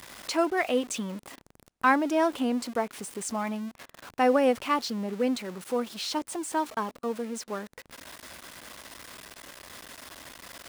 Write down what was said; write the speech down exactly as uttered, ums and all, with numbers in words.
October eighteenth. Armadale came to breakfast this morning, by way of catching midwinter before he shuts himself up over his work.